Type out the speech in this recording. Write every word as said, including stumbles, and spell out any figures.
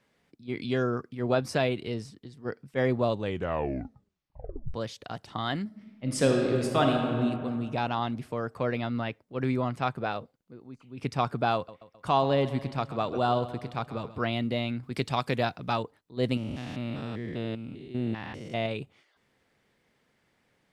Your your your website is is very well laid out, published a ton, and so it was funny when we when we got on before recording. I'm like, what do you want to talk about? We we, we could talk about college, we could talk about wealth, we could talk about branding, we could talk about living day.